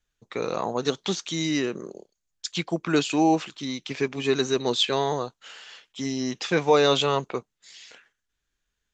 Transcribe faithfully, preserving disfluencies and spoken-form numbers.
Donc, euh, on va dire tout ce qui, euh, ce qui coupe le souffle, qui, qui fait bouger les émotions, euh, qui te fait voyager un peu.